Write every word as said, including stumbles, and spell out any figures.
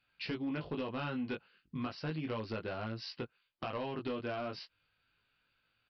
چگونه خداوند مثلی را زده است، قرار داده است